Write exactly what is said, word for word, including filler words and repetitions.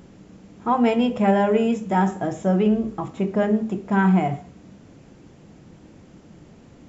how many calories does a serving of Chicken Tikka have